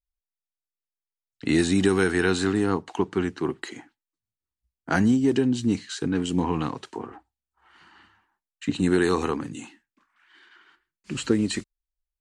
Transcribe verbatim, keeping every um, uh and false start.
Jezídové vyrazili a obklopili Turky. Ani jeden z nich se nevzmohl na odpor. Všichni byli ohromeni. Důstojníci